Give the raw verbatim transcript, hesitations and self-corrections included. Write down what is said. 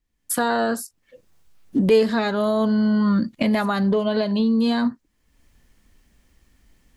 casas, dejaron en abandono a la niña.